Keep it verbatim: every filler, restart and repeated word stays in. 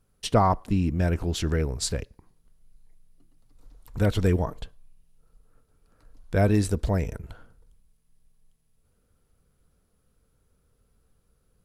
stop the medical surveillance state. That's what they want. That is the plan.